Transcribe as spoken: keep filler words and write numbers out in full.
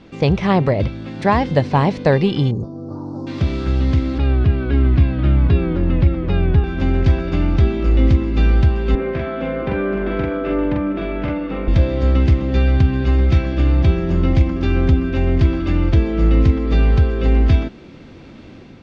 Think hybrid. Drive the five thirty E.